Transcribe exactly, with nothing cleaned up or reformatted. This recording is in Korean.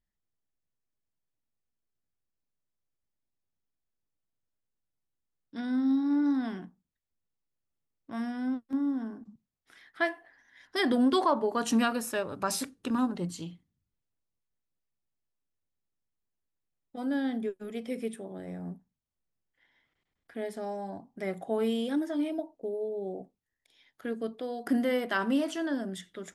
음, 음, 음. 하, 근데 농도가 뭐가 중요하겠어요? 맛있기만 하면 되지. 저는 요리 되게 좋아해요. 그래서, 네, 거의 항상 해 먹고, 그리고 또, 근데 남이 해주는 음식도